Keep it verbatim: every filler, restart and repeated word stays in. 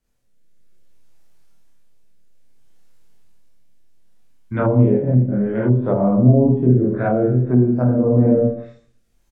No, mire, a mí me gustaba mucho, yo cada vez estoy usando menos.